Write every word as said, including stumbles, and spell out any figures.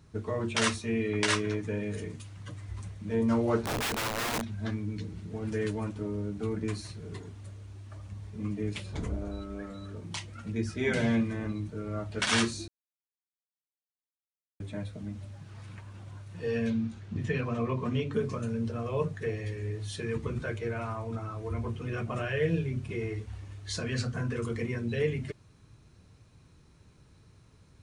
the coach, I see they they know what to do, and when they want to do this uh, in this uh, this year, and, and uh, after this, a chance for me. Eh, dice que cuando habló con Nico y con el entrenador, que se dio cuenta que era una buena oportunidad para él y que sabía exactamente lo que querían de él y que